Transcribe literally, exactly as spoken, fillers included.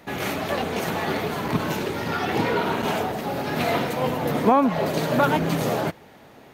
Ma'am, bakit?